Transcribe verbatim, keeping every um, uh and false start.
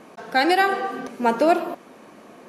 Камера, мотор.